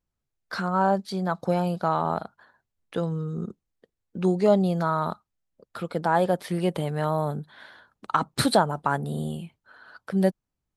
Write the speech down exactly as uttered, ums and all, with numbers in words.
강아지나 고양이가 좀 노견이나 그렇게 나이가 들게 되면 아프잖아, 많이. 근데